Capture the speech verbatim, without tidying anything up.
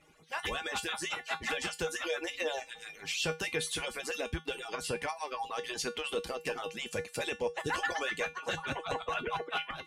Ouais, mais je te dis, je voulais juste te dire, René, euh, je suis certain que si tu refaisais la pub de Laurent Secor, on engraissait tous de trente à quarante livres, fait qu'il fallait pas. T'es trop convaincant.